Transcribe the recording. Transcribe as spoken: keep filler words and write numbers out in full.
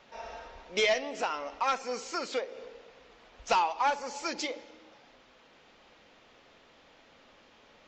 年长二十四岁，早二十四届。